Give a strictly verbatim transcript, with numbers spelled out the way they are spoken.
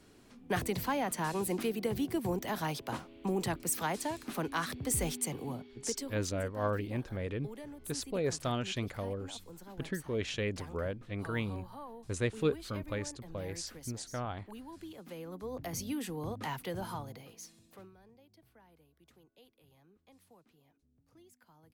Nach den Feiertagen sind wir wieder wie gewohnt erreichbar. Montag bis Freitag von acht bis sechzehn Uhr. Bitte As I've already intimated, display astonishing colors, particularly shades of red and green, as they flit from place to place in the sky. We will be available as usual after the holidays. From Monday to Friday between eight a.m. and four p.m. Please call again.